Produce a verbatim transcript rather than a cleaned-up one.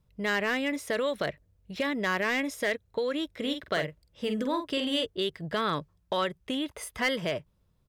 नारायण सरोवर या नारायणसर कोरी क्रीक पर हिंदुओं के लिए एक गाँव और तीर्थ स्थल है।